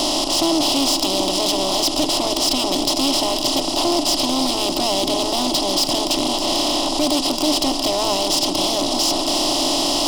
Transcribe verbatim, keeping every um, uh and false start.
Some hasty individual has put forth a statement to the effect that poets can only be bred in a mountainous country, where they could lift up their eyes to the hills.